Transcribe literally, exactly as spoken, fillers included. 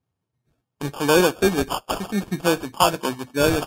In Pareto physics, systems composed of particles with various